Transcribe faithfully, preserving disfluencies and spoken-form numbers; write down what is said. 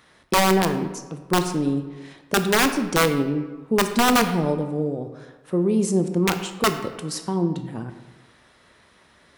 In lands of Brittany there dwelt a dame who was dearly held of all, for reason of the much good that was found in her.